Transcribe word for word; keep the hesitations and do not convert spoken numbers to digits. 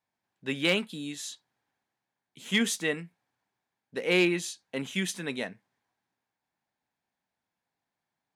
the Yankees, Houston, the A's, and Houston again.